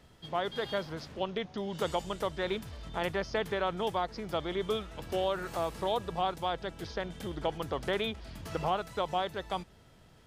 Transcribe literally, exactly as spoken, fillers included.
Biotech has responded to the government of Delhi, and it has said there are no vaccines available for uh, for the Bharat Biotech to send to the government of Delhi. The Bharat uh, Biotech company